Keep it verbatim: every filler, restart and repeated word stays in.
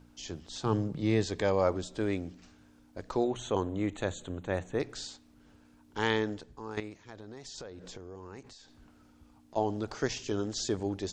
Some years ago I was doing a course on New Testament ethics, and I had an essay to write on the Christian and civil